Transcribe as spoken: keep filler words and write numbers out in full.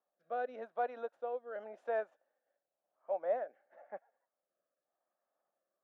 His buddy, his buddy looks over him and he says, "Oh man,